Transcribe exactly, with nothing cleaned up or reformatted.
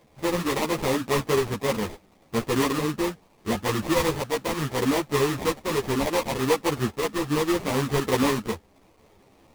fueron llevados a un puesto de socorro. Posteriormente, la policía de Zapopan informó que un sexto lesionado arribó por sus propios medios a un centro médico.